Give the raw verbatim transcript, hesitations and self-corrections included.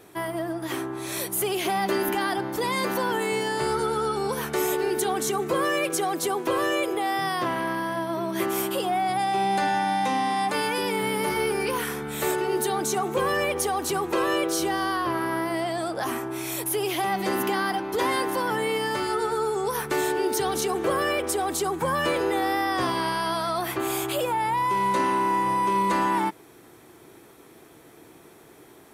See, heaven's got a plan for you. Don't you worry, don't you worry now. Yeah. Don't you worry, don't you worry, child. See, heaven's got a plan for you. Don't you worry, don't you worry now. Yeah.